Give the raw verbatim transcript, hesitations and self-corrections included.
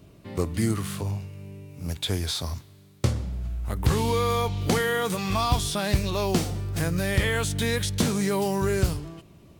but beautiful. Let me tell you something. I grew up where the moss hang low and the air sticks to your ribs.